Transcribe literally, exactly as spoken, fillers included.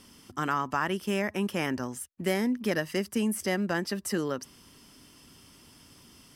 on all body care and candles. Then get a fifteen stem bunch of tulips